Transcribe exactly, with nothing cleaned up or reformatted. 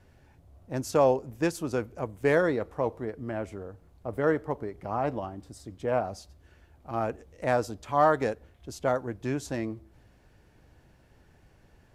And so this was a, a very appropriate measure, a very appropriate guideline to suggest uh, as a target to start reducing